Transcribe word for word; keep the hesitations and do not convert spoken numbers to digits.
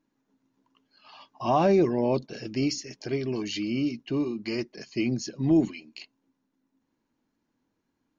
I wrote this trilogy to get things moving.